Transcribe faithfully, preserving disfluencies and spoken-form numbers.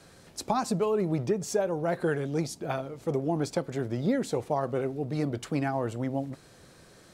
It's a possibility we did set a record, at least uh, for the warmest temperature of the year so far, but it will be in between hours. We won't